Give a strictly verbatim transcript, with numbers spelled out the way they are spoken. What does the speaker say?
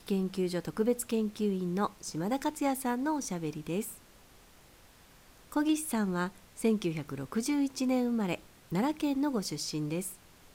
研究所特別研究員の島田克也さんのおしゃべりです。小岸さんはせんきゅうひゃくろくじゅういちねん生まれ、奈良県のご出身です。